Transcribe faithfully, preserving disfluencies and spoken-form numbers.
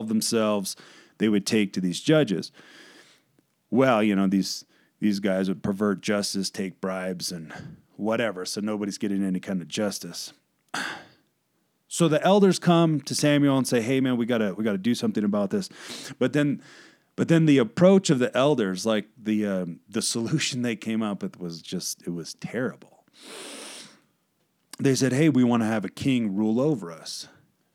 themselves they would take to these judges. Well, you know, these these guys would pervert justice, take bribes, and whatever, so nobody's getting any kind of justice. So the elders come to Samuel and say, "Hey, man, we gotta we gotta do something about this." But then, but then the approach of the elders, like the um, the solution they came up with, was just it was terrible. They said, "Hey, we want to have a king rule over us."